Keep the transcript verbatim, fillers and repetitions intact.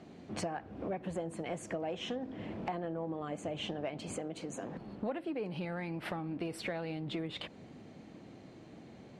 uh, represents an escalation and a normalisation of anti-Semitism. What have you been hearing from the Australian Jewish community?